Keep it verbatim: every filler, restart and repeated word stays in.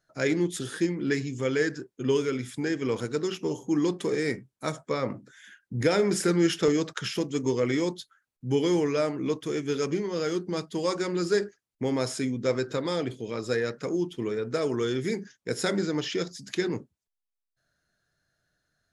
היינו צריכים להיוולד לא רגע לפני ולא אחרי. הקדוש ברוך הוא לא טועה, אף פעם. גם אם אצלנו יש טעויות קשות וגורליות, בורא עולם לא טועה, ורבים הראיות מהתורה גם לזה, כמו מעשה יהודה ותמר, לכאורה זה היה טעות, הוא לא ידע, הוא לא הבין, יצא מזה משיח צדקנו.